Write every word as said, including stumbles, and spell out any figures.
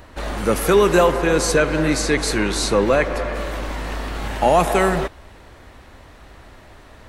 The Philadelphia seventy-sixers select Arthur